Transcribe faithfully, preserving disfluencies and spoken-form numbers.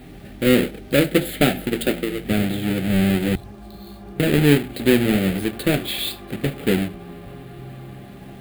Uh, like the flap for the top of the ground is your area. What we need to do now is attach the buckling